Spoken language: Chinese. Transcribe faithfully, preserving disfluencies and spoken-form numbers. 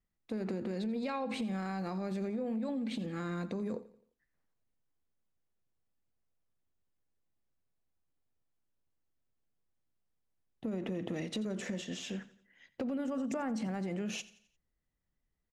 对对对，什么药品啊，然后这个用用品啊都有。对对对，这个确实是，都不能说是赚钱了，简直就是。